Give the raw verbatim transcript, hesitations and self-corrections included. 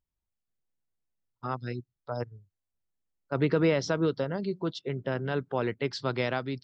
हाँ भाई, पर कभी कभी ऐसा भी होता है ना कि कुछ इंटरनल पॉलिटिक्स वगैरह भी